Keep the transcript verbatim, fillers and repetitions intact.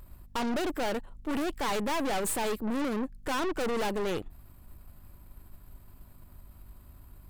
आंबेडकर पुढे कायदा व्यावसायिक म्हणून काम करू लागले.